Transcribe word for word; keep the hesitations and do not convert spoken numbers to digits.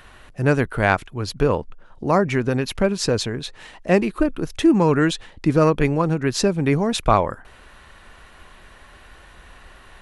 Another craft was built, larger than its predecessors, and equipped with two motors developing one hundred seventy horsepower.